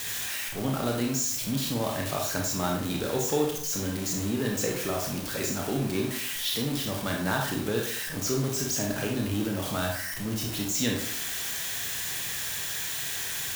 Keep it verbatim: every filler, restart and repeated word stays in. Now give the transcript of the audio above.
wo man allerdings nicht nur einfach ganz normal einen Hebel aufbaut, sondern diesen Hebel in Selbstlauf, wenn die Preise nach oben gehen, ständig nochmal nachhebelt und so im Prinzip seinen eigenen Hebel nochmal multiplizieren.